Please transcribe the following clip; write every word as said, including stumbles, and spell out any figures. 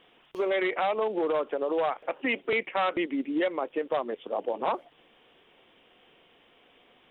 ဆိုလည်းဒီအားလုံးကိုတော့ကျွန်တော်တို့ကအသိပေးထားပြီးပြီးဒီရက်မှာကျင်းပမယ်ဆိုတာပေါ့နော်